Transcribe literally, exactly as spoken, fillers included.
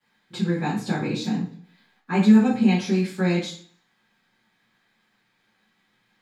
to prevent starvation. I do have a pantry, fridge,